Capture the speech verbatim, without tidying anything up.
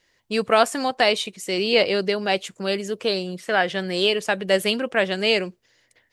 E o próximo teste que seria, eu dei um match com eles, o quê? Em, sei lá, janeiro, sabe? Dezembro pra janeiro.